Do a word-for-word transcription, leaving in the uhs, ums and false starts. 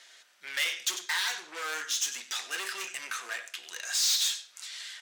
make, to add words to the politically incorrect list.